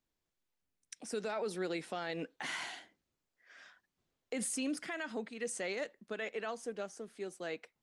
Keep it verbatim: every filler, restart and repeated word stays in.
So that was really fun. It seems kind of hokey to say it, but it also also feels like